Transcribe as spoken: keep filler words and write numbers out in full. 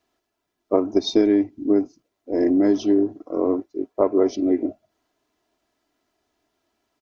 of the city with a measure of the population legal.